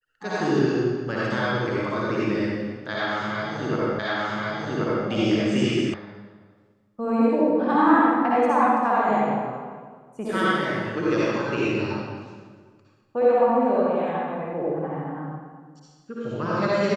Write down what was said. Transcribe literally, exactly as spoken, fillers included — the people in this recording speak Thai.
ก็คือเหมือนชาบูเก็ตปกติเลยแต่ราคาก็คือแบบแต่ราคาก็คือแบบดีอ่ะสี่สิบเฮ้ยถูกมากอันนี้ชามชามใหญ่เหรอสี่สิบใช่ใช่ก๋วยเตี๋ยวปกติเลยครับเฮ้ยแล้วเขาให้เยอะไหมอ่ะทำไมถูกขนาดนั้นอ่ะคือผมว่าถ้าเทียบ